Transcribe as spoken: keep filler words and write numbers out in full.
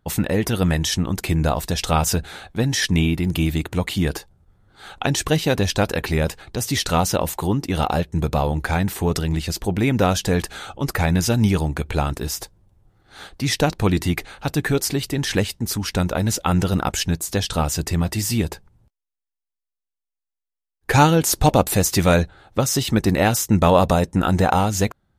laufen ältere Menschen und Kinder auf der Straße, wenn Schnee den Gehweg blockiert. Ein Sprecher der Stadt erklärt, dass die Straße aufgrund ihrer alten Bebauung kein vordringliches Problem darstellt und keine Sanierung geplant ist. Die Stadtpolitik hatte kürzlich den schlechten Zustand eines anderen Abschnitts der Straße thematisiert. Karls Pop-up-Festival, was sich mit den ersten Bauarbeiten an der A sechs